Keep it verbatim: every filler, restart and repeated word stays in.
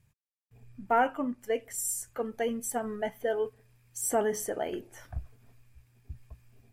Barcontrix contains some methyl salicylate.